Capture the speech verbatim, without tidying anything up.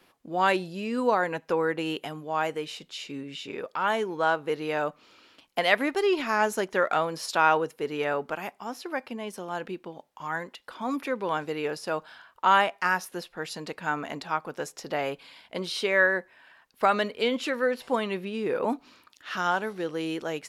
why you are an authority and why they should choose you. I love video, and everybody has like their own style with video, but I also recognize a lot of people aren't comfortable on video. So I asked this person to come and talk with us today and share from an introvert's point of view how to really like